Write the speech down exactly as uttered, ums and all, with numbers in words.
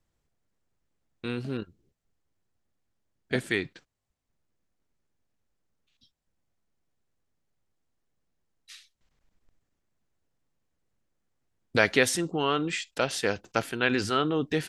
Uhum. Perfeito. Daqui a cinco anos, tá certo. Tá finalizando ou ter